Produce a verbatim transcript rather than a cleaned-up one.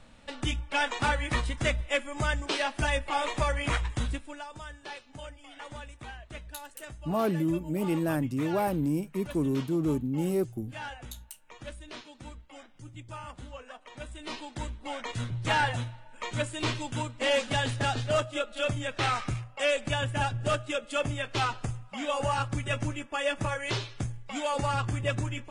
Dick and Harry, she take every man we a fly for foreign. She full of man like money in a wallet. Take her step for Mọ́ọ̀lù Maryland wà ní Ìkòròdú Road ní Èkó. Just look good good, put it on hold. Just look good good, girl. Just look good, hey girl, stop dirty up Jamaica. Hey girl, stop dirty up Jamaica. You a walk with the goodie pa your foreign. You a walk with the goodie.